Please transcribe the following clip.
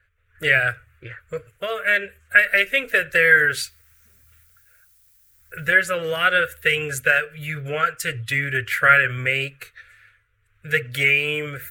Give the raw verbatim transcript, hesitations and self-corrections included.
Yeah. Yeah. Well, and I, I think that there's there's a lot of things that you want to do to try to make the game